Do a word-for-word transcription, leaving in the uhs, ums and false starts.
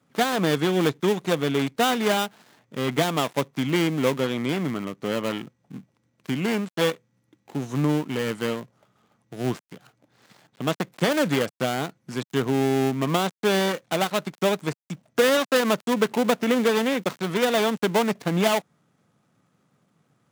הם העבירו לטורקיה ולאיטליה גם מערכות טילים, לא גרעיניים אם אני לא טועה, אבל טילים שכוונו לעבר רוסיה. מה שקנדי עשה זה שהוא ממש הלך לתקשורת וסיפר שהם מצאו בקובה טילים גרעיניים. תחשבי על היום שבו נתניהו